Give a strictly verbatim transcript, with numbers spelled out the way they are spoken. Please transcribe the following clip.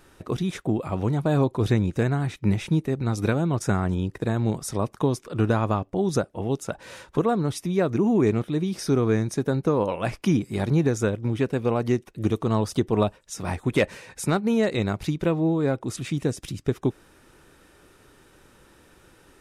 Oříšků a voňavého koření, to je náš dnešní tip na zdravé mlcání, kterému sladkost dodává pouze ovoce. Podle množství a druhů jednotlivých surovin si tento lehký jarní dezert můžete vyladit k dokonalosti podle své chutě. Snadný je i na přípravu, jak uslyšíte z příspěvku.